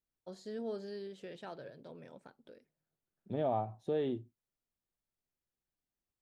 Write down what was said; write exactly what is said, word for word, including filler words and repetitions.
老师或是学校的人都没有反对。没有啊，所以